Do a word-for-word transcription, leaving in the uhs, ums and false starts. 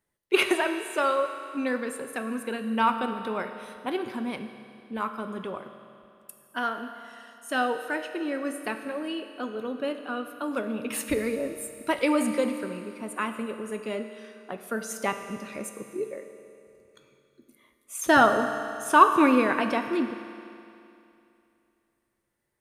because I'm so nervous that someone was gonna knock on the door. Not even come in, knock on the door. Um, so freshman year was definitely a little bit of a learning experience, but it was good for me because I think it was a good like first step into high school theater. So sophomore year, I definitely